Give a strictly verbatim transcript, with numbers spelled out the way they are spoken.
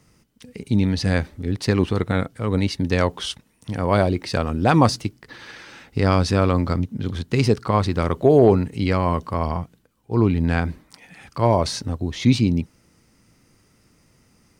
inimese või üldse elusorganismide jaoks vajalik, seal on lämmastik ja seal on ka mitmesugused teised gaasid, argoon ja ka oluline gaas nagu süsinik.